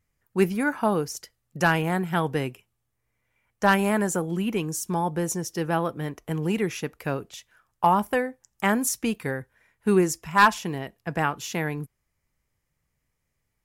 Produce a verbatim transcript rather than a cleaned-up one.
with your host, Diane Helbig. Diane is a leading small business development and leadership coach, author, and speaker who is passionate about sharing